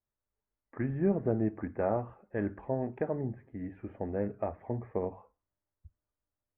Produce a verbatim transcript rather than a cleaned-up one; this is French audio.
Plusieurs années plus tard, elle prend Karminski sous son aile à Francfort.